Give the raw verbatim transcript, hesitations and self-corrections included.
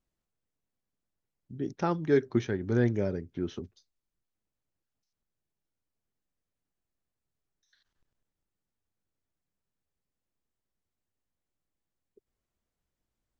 Bir, tam gökkuşağı gibi rengarenk diyorsun.